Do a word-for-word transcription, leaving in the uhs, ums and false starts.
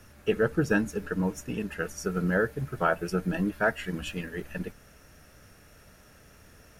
It represents and promotes the interests of American providers of manufacturing machinery and equipment.